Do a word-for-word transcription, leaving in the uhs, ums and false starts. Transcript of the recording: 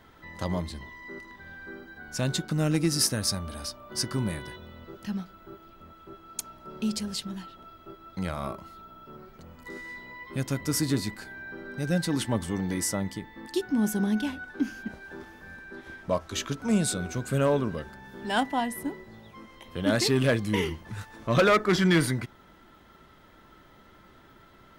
Tamam canım. Sen çık Pınar'la gez istersen biraz. Sıkılma evde. Tamam. İyi çalışmalar. Ya. Yatakta sıcacık. Neden çalışmak zorundayız sanki? Gitme o zaman, gel. Bak kışkırtma insanı, çok fena olur bak. Ne yaparsın? Fena şeyler diyorum. Hala kaşınıyorsun.